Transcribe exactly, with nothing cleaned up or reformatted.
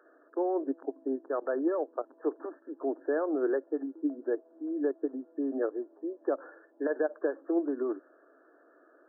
des propriétaires bailleurs, enfin sur tout ce qui concerne la qualité du bâti, la qualité énergétique, l'adaptation des logements.